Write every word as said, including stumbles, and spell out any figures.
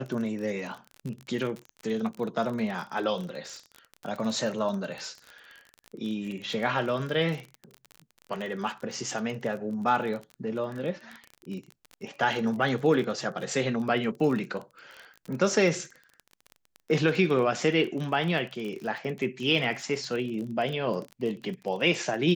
una idea. Quiero transportarme a, a Londres, para conocer Londres. Y llegas a Londres, poner más precisamente algún barrio de Londres, y estás en un baño público, o sea, apareces en un baño público. Entonces, es lógico que va a ser un baño al que la gente tiene acceso y un baño del que podés salir